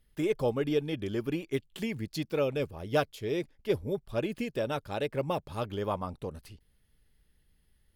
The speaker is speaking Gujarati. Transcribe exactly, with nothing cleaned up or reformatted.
તે કોમેડિયનની ડિલિવરી એટલી વિચિત્ર અને વાહિયાત છે કે હું ફરીથી તેના કાર્યક્રમમાં ભાગ લેવા માંગતો નથી.